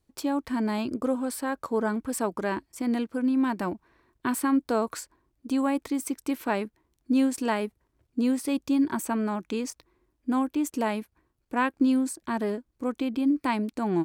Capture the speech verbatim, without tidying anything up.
खाथियाव थानाय ग्रहसा खौरां फोसावग्रा चेनेलफोरनि मादाव Assam Tux, डिवाइ three sixty-five, news live, news eighteen Assam north east, north east live, प्राग निउज आरो प्रतिदिन टाइम दङ।